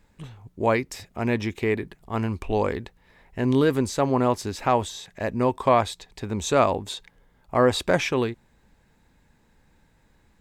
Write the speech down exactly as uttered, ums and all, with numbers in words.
white, uneducated, unemployed, and live in someone else's house at no cost to themselves, are especially